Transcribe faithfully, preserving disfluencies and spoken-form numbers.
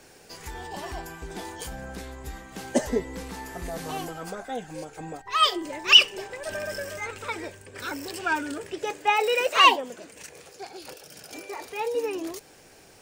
Amma amma amma kai amma amma आगे को मारू लो ठीक है पहले नहीं चाहिए मुझे पहले नहीं लो